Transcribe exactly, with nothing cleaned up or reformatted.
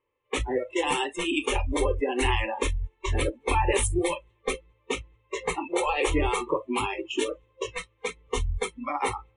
And you can't see if you boat your neither. And the baddest boat. And boy can't cut my throat. Bah.